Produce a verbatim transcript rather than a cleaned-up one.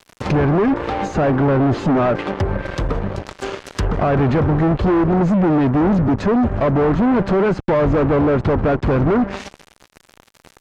saygılarını sunar. Ayrıca bugünkü yayınımızı dinlediğiniz bütün Aborjin ve Torres Boğazı Adaları topraklarının